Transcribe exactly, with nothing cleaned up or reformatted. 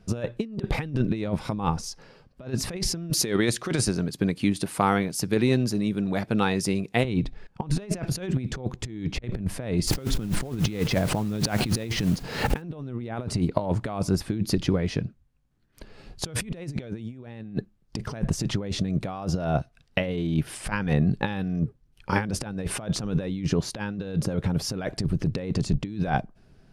independently of Hamas, but it's faced some serious criticism. It's been accused of firing at civilians and even weaponizing aid. On today's episode, we talk to Chapin Fay, spokesman for the G H F, on those accusations and on the reality of Gaza's food situation. So a few days ago, the U N declared the situation in Gaza a famine, and I understand they fudged some of their usual standards. They were kind of selective with the data to do that.